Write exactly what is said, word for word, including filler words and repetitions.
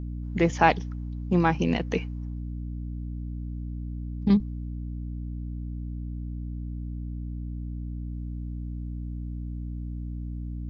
de sal, imagínate. ¿Mm?